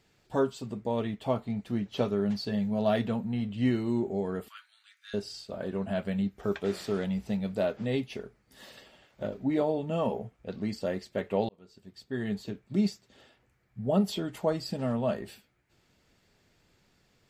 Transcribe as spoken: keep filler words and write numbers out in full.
parts of the body talking to each other and saying, well, I don't need you, or if I'm only this, I don't have any purpose or anything of that nature. Uh, we all know, at least I expect all of us have experienced it at least once or twice in our life,